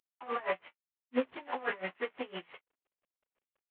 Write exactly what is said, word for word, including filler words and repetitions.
Alert. Mission orders received.